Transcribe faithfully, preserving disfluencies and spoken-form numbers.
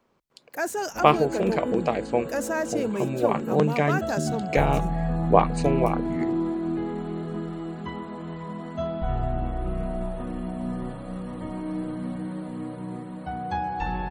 八號風球好大風，紅磡環安街而家橫風橫雨。